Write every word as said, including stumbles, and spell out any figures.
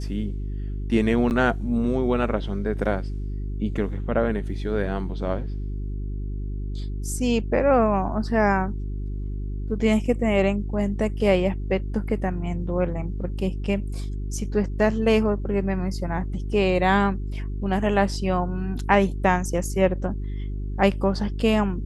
Sí, tiene una muy buena razón detrás y creo que es para beneficio de ambos, ¿sabes? Sí, pero, o sea, tú tienes que tener en cuenta que hay aspectos que también duelen, porque es que si tú estás lejos, porque me mencionaste que era una relación a distancia, ¿cierto? Hay cosas que, mm,